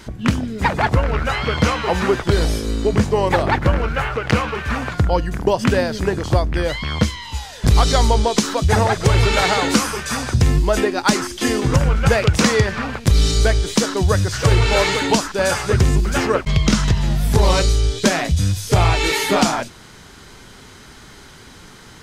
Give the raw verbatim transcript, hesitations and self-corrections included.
I'm with this. What we throwing up? All you bust ass niggas out there. I got my motherfucking homeboys in the house. My nigga Ice Cube, back ten. Back to set the record straight for all these bust ass niggas who be tripping. Front, back, side to side.